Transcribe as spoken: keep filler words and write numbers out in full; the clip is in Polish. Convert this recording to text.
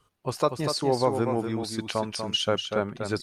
Ostatnie słowa wymówił syczącym szeptem i ze